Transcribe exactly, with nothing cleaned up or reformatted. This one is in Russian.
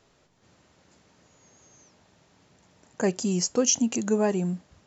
какие источники говорим